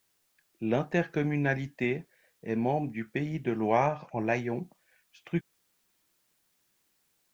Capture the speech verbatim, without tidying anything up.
L'intercommunalité est membre du Pays de Loire en Layon, structure